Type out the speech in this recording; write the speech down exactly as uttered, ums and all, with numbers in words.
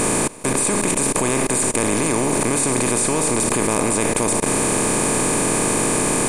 Bezüglich des Projektes Galileo müssen wir die Ressourcen des privaten Sektors